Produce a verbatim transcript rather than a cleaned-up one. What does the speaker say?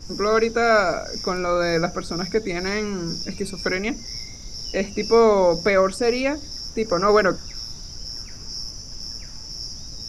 ejemplo, ahorita con lo de las personas que tienen esquizofrenia, es tipo, peor sería, tipo, no, bueno,